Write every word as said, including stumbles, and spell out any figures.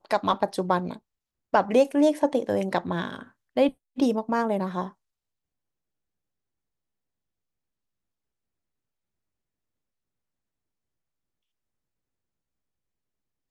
กลับมาปัจจุบันอะแบบเรียกเรียกสติตัวเองกลับมาได้ดีมากๆเลยนะคะ